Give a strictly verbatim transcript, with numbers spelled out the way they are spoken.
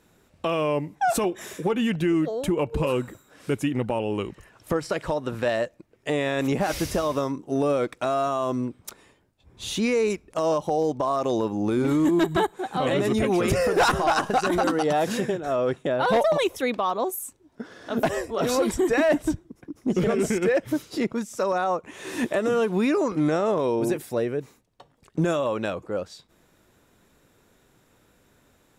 Um, so what do you do to a pug that's eating a bottle of lube? First, I called the vet, and you have to tell them, look, um, she ate a whole bottle of lube, oh, and then you picture. wait for the pause and the reaction. Oh, yeah. Oh, it's only three bottles. Of she was dead. She was stiff. She was so out. And they're like, we don't know. Was it flavored? No, no, gross.